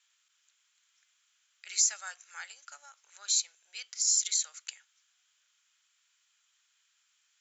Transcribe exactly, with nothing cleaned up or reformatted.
Рисовать маленького восемь бит с рисовки.